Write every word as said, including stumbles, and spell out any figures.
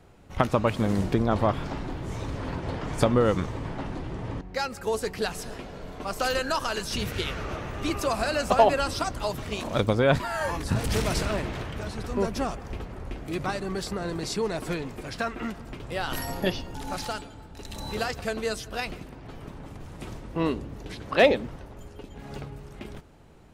panzerbrechenden Ding einfach zermürben. Ganz große Klasse. Was soll denn noch alles schief gehen? Wie zur Hölle sollen oh. wir das Schott aufkriegen? Oh, das sehr... Uns fällt dir was ein. Das ist unser Job. Wir beide müssen eine Mission erfüllen. Verstanden? Ja. Ich. Verstanden. Vielleicht können wir es sprengen. Hm. Sprengen?